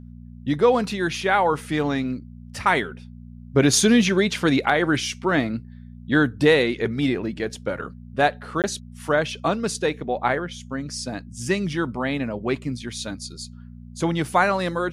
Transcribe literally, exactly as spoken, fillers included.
You go into your shower feeling tired, but as soon as you reach for the Irish Spring, your day immediately gets better. That crisp, fresh, unmistakable Irish Spring scent zings your brain and awakens your senses. So when you finally emerge